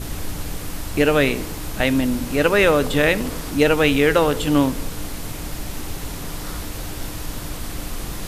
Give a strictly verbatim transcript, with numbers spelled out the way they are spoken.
ఇరవై I mean ఇరవయో అధ్యాయం ఇరవై ఏడో వచనం,